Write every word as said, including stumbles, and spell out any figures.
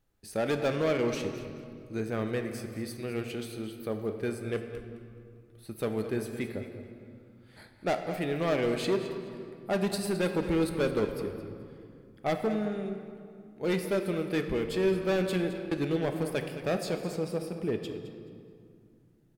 sale, dar nu a reușit. Îți dai seama, medic să fii, să nu reușești să-ți avortezi nep, să-ți avortezi fica. Da, în fine, nu a reușit, a decis să dea copilul spre adopție. Acum a existat un întâi proces, dar în cele din urmă a fost achitat și a fost lăsat să plece.